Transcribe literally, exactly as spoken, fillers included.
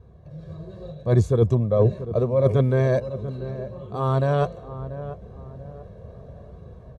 പരിസരത്തുണ്ടാവും. അതുപോലെ തന്നെ ആന